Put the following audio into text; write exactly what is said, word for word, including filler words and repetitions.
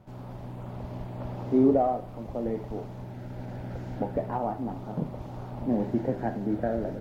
Thiếu đó không có lệ thuộc một cái áo ảnh nào hết, nhưng mà chỉ thực hành đi tới là được.